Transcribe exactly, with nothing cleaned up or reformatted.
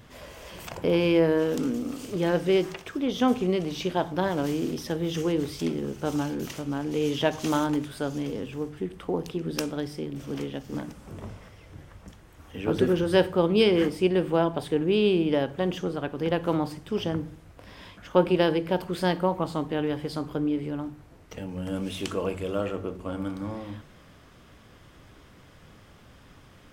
Et euh, il y avait tous les gens qui venaient des Girardins, alors ils, ils savaient jouer aussi euh, pas mal, pas mal, les Jackman et tout ça, mais je ne vois plus trop à qui vous adresser au niveau des Jackman. Joseph, Joseph Cormier, essayez de le voir, parce que lui, il a plein de choses à raconter. Il a commencé tout jeune. Je crois qu'il avait quatre ou cinq ans quand son père lui a fait son premier violon. Tiens, monsieur Corré, quel âge à peu près maintenant?